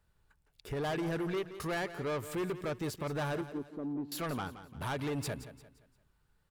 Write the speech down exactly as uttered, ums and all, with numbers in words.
खेलाडीहरूले ट्र्याक र फिल्ड प्रतिस्पर्धाहरूको सम्मिश्रणमा भाग लिन्छन्।